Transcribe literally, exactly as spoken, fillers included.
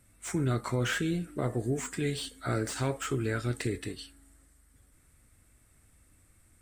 Funakoshi war beruflich als Hauptschullehrer tätig.